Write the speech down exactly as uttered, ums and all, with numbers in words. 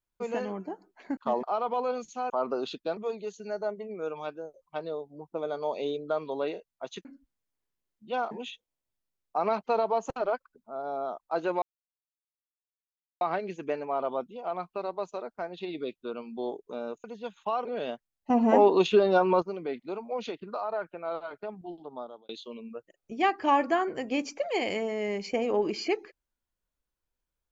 Sen Böyle orada. kaldı. Arabaların sağ vardı ışıkların bölgesi neden bilmiyorum. Hadi hani o, muhtemelen o eğimden dolayı açık yapmış. Anahtara basarak e, acaba hangisi benim araba diye anahtara basarak hani şeyi bekliyorum. Bu e, sadece far yanıyor ya. Hı hı. O ışığın yanmasını bekliyorum. O şekilde ararken ararken buldum arabayı sonunda. Ya kardan geçti mi e, şey o ışık?